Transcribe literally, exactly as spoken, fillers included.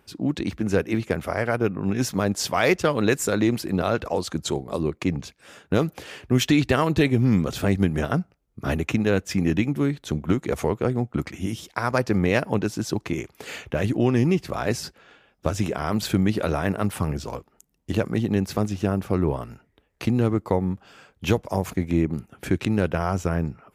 Ute, ich bin seit Ewigkeiten verheiratet und ist mein zweiter und letzter Lebensinhalt ausgezogen, also Kind. Ne? Nun stehe ich da und denke, hm, was fange ich mit mir an? Meine Kinder ziehen ihr Ding durch, zum Glück erfolgreich und glücklich. Ich arbeite mehr und es ist okay, da ich ohnehin nicht weiß, was ich abends für mich allein anfangen soll. Ich habe mich in den zwanzig Jahren verloren. Kinder bekommen, Job aufgegeben, für Kinder da sein,